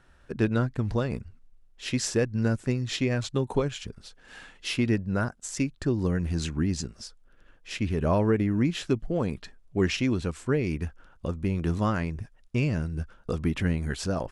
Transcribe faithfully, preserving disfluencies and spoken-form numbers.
did not complain. She said nothing. She asked no questions. She did not seek to learn his reasons. She had already reached the point where she was afraid of being divined and of betraying herself.